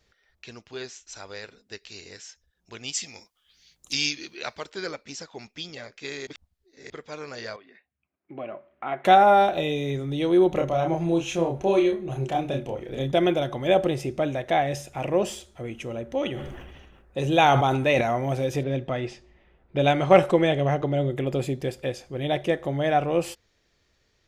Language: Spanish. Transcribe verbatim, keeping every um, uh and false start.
que no puedes saber de qué es. Buenísimo. Y aparte de la pizza con piña, ¿qué eh, preparan allá, oye? Bueno, acá eh, donde yo vivo preparamos mucho pollo, nos encanta el pollo. Directamente la comida principal de acá es arroz, habichuela y pollo. Es la bandera, vamos a decir, del país. De las mejores comidas que vas a comer en cualquier otro sitio es esa. Venir aquí a comer arroz